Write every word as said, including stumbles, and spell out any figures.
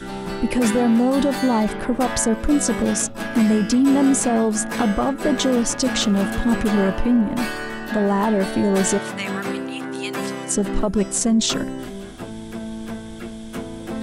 because their mode of life corrupts their principles and they deem themselves above the jurisdiction of popular opinion. The latter feel as if they were beneath the influence of public censure